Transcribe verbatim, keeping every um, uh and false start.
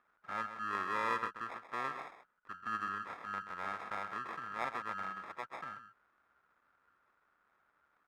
Aren't you aware that this force could be the instrument of our salvation rather than our destruction?